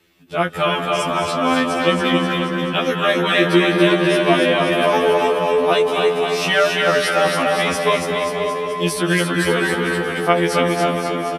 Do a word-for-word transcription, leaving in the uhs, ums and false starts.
dot com slash Another great way to do it is by uh, liking, sharing our stuff on Facebook, Instagram, Twitter.